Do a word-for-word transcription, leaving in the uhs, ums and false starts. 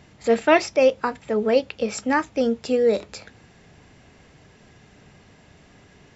The first day of the week is nothing to it.